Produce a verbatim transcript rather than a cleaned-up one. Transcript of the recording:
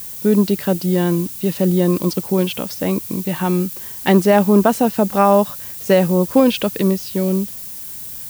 Böden degradieren, wir verlieren unsere Kohlenstoffsenken. Wir haben einen sehr hohen Wasserverbrauch, sehr hohe Kohlenstoffemissionen.